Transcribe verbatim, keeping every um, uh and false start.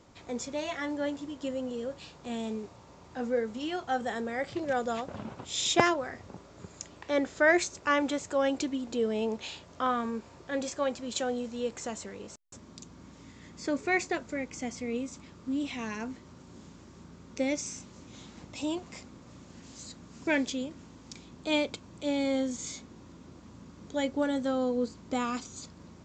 and today I'm going to be giving you an, a review of the American Girl doll shower. And first I'm just going to be doing, um, I'm just going to be showing you the accessories. So first up for accessories, we have this pink scrunchie. It is like one of those bath